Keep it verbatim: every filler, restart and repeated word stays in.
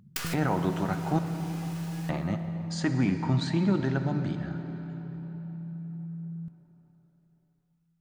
Erodoto racconta che Atene seguì il consiglio della bambina.